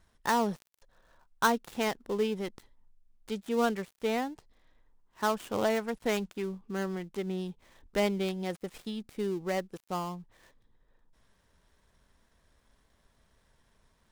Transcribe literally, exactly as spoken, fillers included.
Alice, I can't believe it. Did you understand? How shall I ever thank you? Murmured Demi, bending as if he too read the song.